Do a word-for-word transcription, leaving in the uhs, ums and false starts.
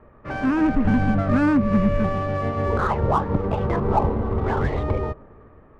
I once ate a whole roasted